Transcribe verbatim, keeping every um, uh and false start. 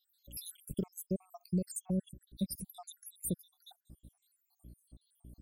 która